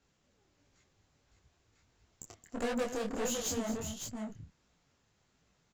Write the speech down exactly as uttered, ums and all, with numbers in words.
роботы игрушечные